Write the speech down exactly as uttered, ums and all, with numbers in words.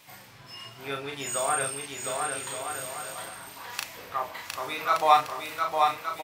nhường mới nhìn rõ được, mới nhìn rõ được, rõ được. Cọc, cọc pin carbon, cọc pin carbon, carbon.